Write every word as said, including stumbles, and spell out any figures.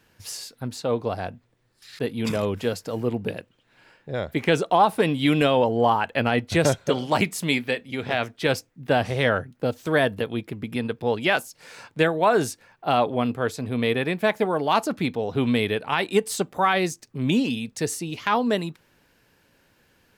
I'm so glad that you know just a little bit. Yeah. Because often you know a lot, and it just delights me that you have just the hair, the thread that we could begin to pull. Yes, there was uh, one person who made it. In fact, there were lots of people who made it. I It surprised me to see how many